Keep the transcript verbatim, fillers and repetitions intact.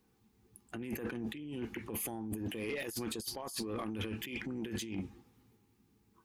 Anita continued to perform with Ray as much as possible under her treatment regime.